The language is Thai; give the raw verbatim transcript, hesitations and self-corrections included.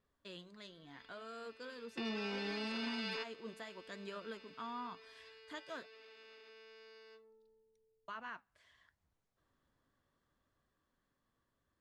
เองอะไรอย่างเงี้ยเออก็เลยรู้สึอืกว่าเออสบายใจมอุ่นใจกว่ากันเยอะเลยคุณอ้อถ้าเกิดว่าแบบ